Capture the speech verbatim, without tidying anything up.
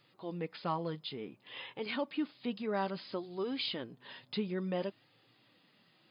mixology and help you figure out a solution to your medical